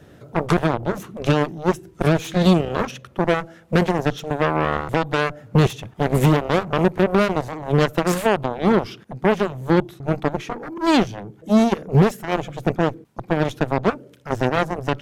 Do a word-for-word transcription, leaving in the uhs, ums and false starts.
obwodów, gdzie jest roślinność, która będzie zatrzymywała wodę w mieście. Jak wiemy, mamy problemy w miastach z wodą już. Poziom wód gruntowych się obniżył i my staramy się przez ten projekt odpowiedzieć tę wodę, a zarazem